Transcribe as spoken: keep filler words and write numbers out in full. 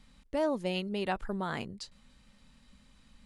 Belvane made up her mind.